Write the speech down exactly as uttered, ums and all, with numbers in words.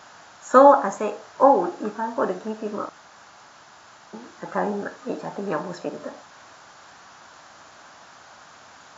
So I said, oh, if I were to give him a, I tell him my age, I think he almost fainted.